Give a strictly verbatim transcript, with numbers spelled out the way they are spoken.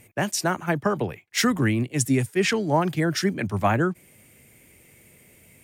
That's not hyperbole. TruGreen is the official lawn care treatment provider